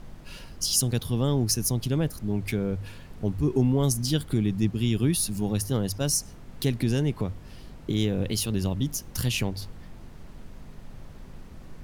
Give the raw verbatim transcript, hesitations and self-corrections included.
six cent quatre-vingts ou sept cents kilomètres. Donc euh, on peut au moins se dire que les débris russes vont rester dans l'espace quelques années, quoi. Et, euh, et sur des orbites très chiantes.